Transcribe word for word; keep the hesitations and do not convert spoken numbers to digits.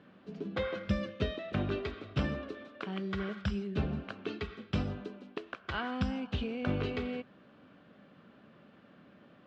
I loved you. I care.